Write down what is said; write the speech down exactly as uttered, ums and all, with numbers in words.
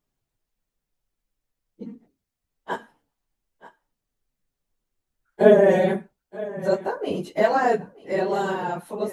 É, exatamente. Ela, ela falou